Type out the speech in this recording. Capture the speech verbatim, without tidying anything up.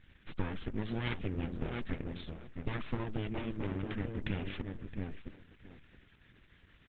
It was lacking in that, therefore they made no interpretation.